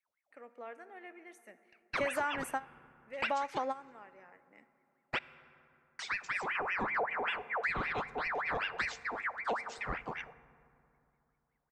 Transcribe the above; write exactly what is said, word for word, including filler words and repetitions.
Mikroplardan ölebilirsin. Keza mesela veba falan var yani.